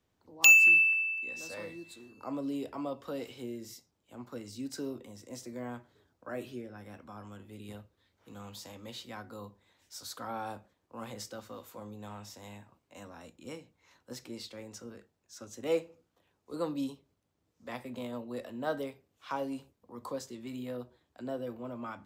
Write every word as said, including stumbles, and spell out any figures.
Kawati. Yes, That's sir. On YouTube. I'm gonna leave. I'm gonna put his. I'm gonna put his YouTube and his Instagram right here, like at the bottom of the video. You know what I'm saying? Make sure y'all go subscribe, run his stuff up for me. You know what I'm saying? And like, yeah, let's get straight into it. So today we're gonna be back again with another highly requested video. Another one of my